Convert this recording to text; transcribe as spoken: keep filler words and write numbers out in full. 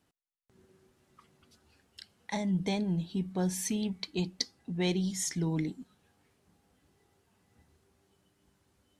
And then he perceived it very slowly.